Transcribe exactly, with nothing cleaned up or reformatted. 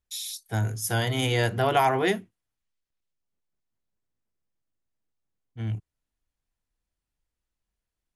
است- ثواني، هي دولة عربية؟ مم.